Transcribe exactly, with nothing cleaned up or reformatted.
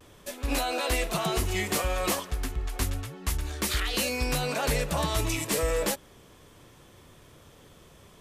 Nangali punky girl. Hi, nangali punky girl.